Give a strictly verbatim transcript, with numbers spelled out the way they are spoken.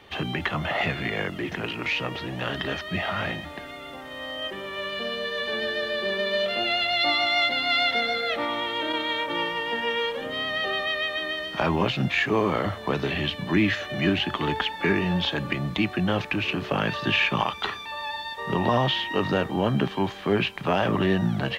had become heavier because of something I'd left behind. I wasn't sure whether his brief musical experience had been deep enough to survive the shock. The loss of that wonderful first violin that